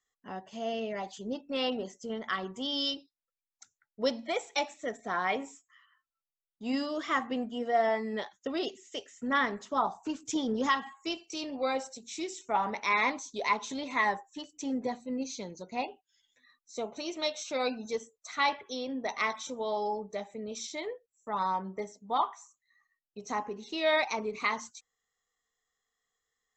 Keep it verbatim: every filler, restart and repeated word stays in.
Okay, write your nickname, your student I D. With this exercise, you have been given three, six, nine, twelve, fifteen. You have fifteen words to choose from, and you actually have fifteen definitions, okay? So please make sure you just type in the actual definition from this box. You type it here, and it has to